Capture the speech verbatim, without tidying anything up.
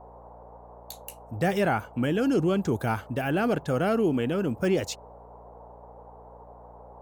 Da'ira mai launin ruwan toka da alamar tauraro mai launin fari a ciki.